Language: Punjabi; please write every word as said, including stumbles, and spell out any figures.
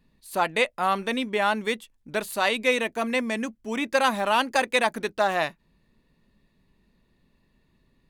ਸਾਡੇ ਆਮਦਨੀ ਬਿਆਨ ਵਿੱਚ ਦਰਸਾਈ ਗਈ ਰਕਮ ਨੇ ਮੈਨੂੰ ਪੂਰੀ ਤਰ੍ਹਾਂ ਹੈਰਾਨ ਕਰਕੇ ਰੱਖ ਦਿੱਤਾ ਹੈ।